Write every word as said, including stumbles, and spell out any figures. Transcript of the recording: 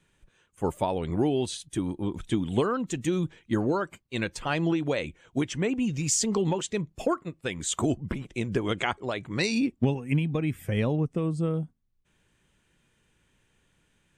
for following rules, to to learn to do your work in a timely way, which may be the single most important thing school beat into a guy like me. Will anybody fail with those? Uh...